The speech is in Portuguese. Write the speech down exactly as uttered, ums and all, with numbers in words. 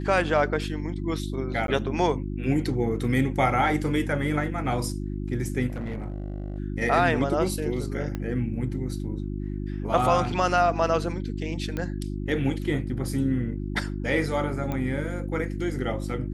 cajá, que eu achei muito gostoso. Cara, já tomou? Muito bom. Eu tomei no Pará e tomei também lá em Manaus, que eles têm também lá. É, ah, é muito Manaus gostoso, cara. Né? É muito gostoso. Lá... Tá falando que Mana... Manaus é muito quente, né? É muito quente. Tipo assim, dez horas da manhã, quarenta e dois graus, sabe?